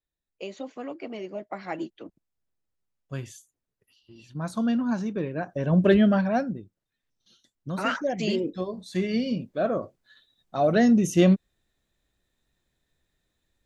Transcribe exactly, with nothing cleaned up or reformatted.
Eso fue lo que me dijo el pajarito. Pues es más o menos así, pero era, era un premio más grande. No sé Ah, si has sí. visto, sí, claro. Ahora en diciembre